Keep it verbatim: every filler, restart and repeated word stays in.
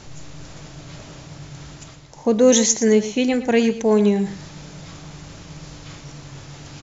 художественный фильм про японию